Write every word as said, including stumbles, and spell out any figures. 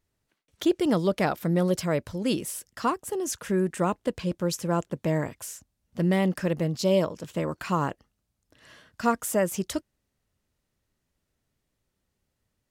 Keeping a lookout for military police, Cox and his crew dropped the papers throughout the barracks. The men could have been jailed if they were caught. Cox says he took